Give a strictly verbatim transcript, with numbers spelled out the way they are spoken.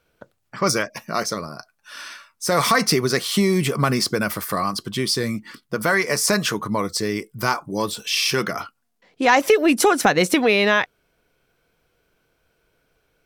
Was it? I saw that. So Haiti was a huge money spinner for France, producing the very essential commodity that was sugar. Yeah, I think we talked about this, didn't we, in our